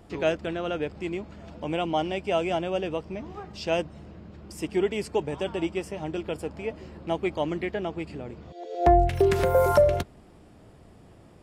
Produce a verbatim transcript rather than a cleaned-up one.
शिकायत करने वाला व्यक्ति नहीं हूँ और मेरा मानना है कि आगे आने वाले वक्त में शायद सिक्योरिटी इसको बेहतर तरीके से हैंडल कर सकती है, ना कोई कमेंटेटर ना कोई खिलाड़ी।